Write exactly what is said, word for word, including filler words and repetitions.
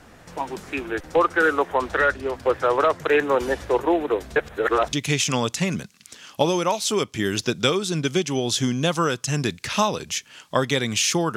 combustibles, porque de lo contrario, pues habrá freno en estos rubros, ¿verdad? Educational attainment. Although it also appears that those individuals who never attended college are getting shorter